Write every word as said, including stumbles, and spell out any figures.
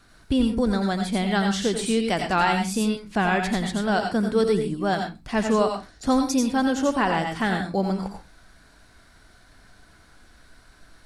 并不能完全让社区感到安心，反而产生了更多的疑问。他说，从警方的说法来看，我们